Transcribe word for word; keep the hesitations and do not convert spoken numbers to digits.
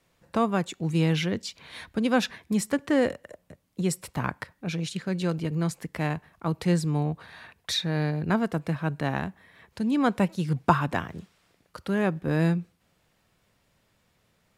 zaakceptować, uwierzyć, ponieważ niestety jest tak, że jeśli chodzi o diagnostykę autyzmu czy nawet A D H D, to nie ma takich badań, które by